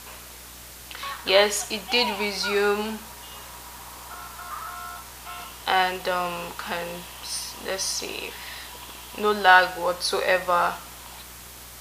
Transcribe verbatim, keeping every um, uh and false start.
Yes, it did resume, and um can let's see, no lag whatsoever.